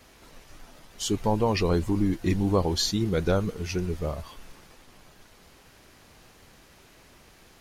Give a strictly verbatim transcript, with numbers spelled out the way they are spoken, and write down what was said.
Cependant j'aurais voulu émouvoir aussi madame Genevard.